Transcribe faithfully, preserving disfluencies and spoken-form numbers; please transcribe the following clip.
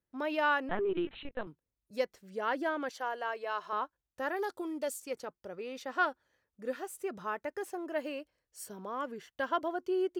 मया न निरीक्षितं यत् व्यायामशालायाः तरणकुण्डस्य च प्रवेशः गृहस्य भाटकसङ्ग्रहे समाविष्टः भवति इति।